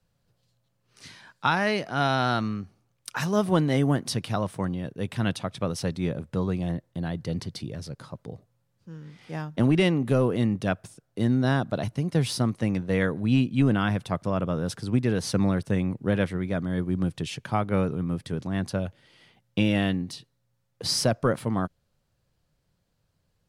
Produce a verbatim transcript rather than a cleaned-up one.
I um I love when they went to California. They kind of talked about this idea of building a, an identity as a couple. Mm, yeah. And we didn't go in depth in that, but I think there's something there. We, you and I have talked a lot about this because we did a similar thing right after we got married. We moved to Chicago, we moved to Atlanta, and separate from our